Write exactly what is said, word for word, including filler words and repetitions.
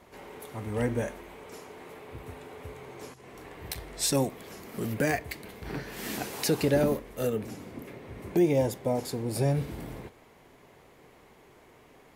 I'll be right back. So, we're back. I took it out of the big ass box it was in.